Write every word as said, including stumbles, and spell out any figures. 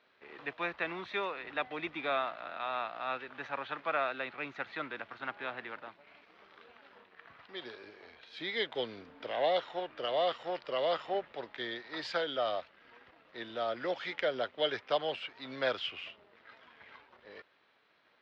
después de este anuncio, la política a, a desarrollar para la reinserción de las personas privadas de libertad? Mire, sigue con trabajo, trabajo, trabajo, porque esa es la, es la lógica en la cual estamos inmersos.